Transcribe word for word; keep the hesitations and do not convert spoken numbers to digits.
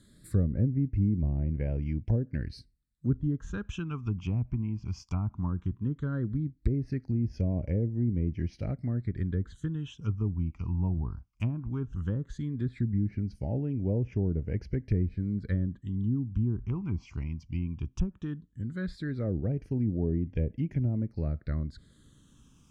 from M V P Mine Value Partners. With the exception of the Japanese stock market Nikkei, we basically saw every major stock market index finish the week lower. And with vaccine distributions falling well short of expectations and new beer illness strains being detected, investors are rightfully worried that economic lockdowns